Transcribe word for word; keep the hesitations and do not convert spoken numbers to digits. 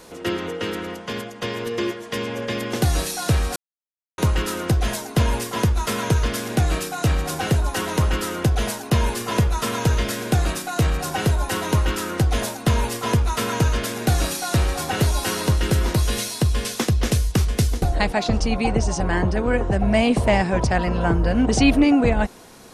Hi Fashion T V, this is Amanda. We're at the Mayfair Hotel in London. This evening we are